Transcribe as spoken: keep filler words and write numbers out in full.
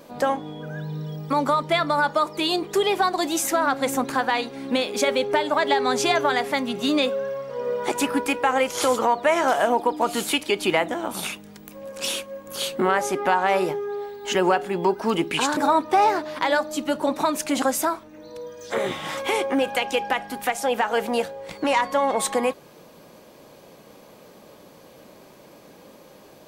Tant. Mon grand-père m'en rapportait une tous les vendredis soirs après son travail. Mais j'avais pas le droit de la manger avant la fin du dîner. À t'écouter parler de ton grand-père, on comprend tout de suite que tu l'adores. Moi, c'est pareil. Je le vois plus beaucoup depuis que je... Oh, grand-père, alors tu peux comprendre ce que je ressens? Mais t'inquiète pas, de toute façon, il va revenir. Mais attends, on se connaît...